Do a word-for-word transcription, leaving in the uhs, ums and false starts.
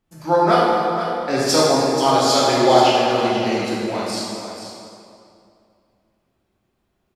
grown up as someone on a Sunday watching a million games at once.